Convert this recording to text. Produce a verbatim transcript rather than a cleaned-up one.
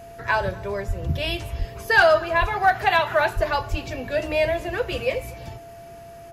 out of doors and gates. So we have our work cut out for us to help teach him good manners and obedience.